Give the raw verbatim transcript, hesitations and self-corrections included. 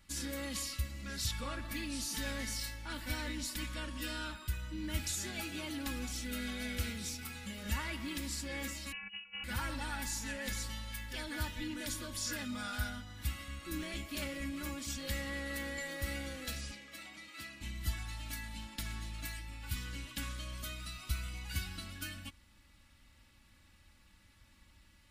Με σκορπίσες, αχάριστη καρδιά, με ξεγελούσες, με ράγισες, χαλάσες κι αγάπη μες στο ψέμα με κερνούσες.